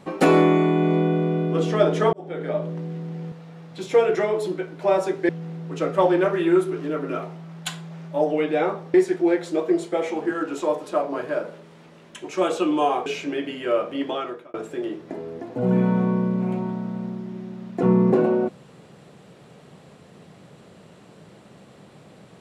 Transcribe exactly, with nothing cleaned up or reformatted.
Let's try the treble pickup. Just trying to drum up some classic bass, which I probably never use, but you never know. All the way down. Basic licks, nothing special here, just off the top of my head. We'll try some uh, maybe uh, B minor kind of thingy.